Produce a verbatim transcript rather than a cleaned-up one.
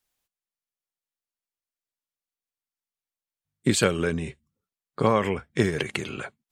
Isälleni Karl Erikille.